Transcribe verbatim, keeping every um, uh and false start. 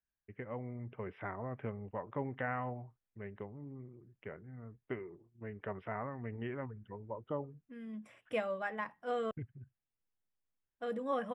Thì cái ông thổi sáo là thường võ công cao, mình cũng kiểu như là tự mình cầm sáo là mình nghĩ là mình có võ công. Ừ, kiểu gọi là ờ ờ đúng rồi,